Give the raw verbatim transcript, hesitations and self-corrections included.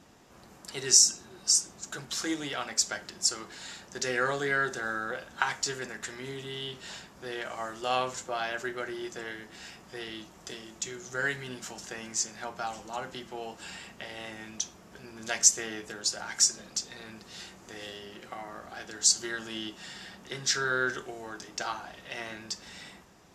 it is completely unexpected. So the day earlier, they're active in their community, they are loved by everybody, they they they do very meaningful things and help out a lot of people, and the next day there's an accident and they are either severely injured or they die. And